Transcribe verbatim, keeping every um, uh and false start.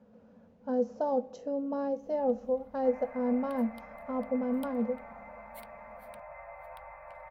I thought to myself as I made up my mind.